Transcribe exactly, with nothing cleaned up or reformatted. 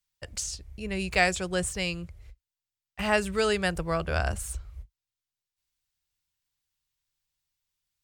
you know, you guys are listening has really meant the world to us.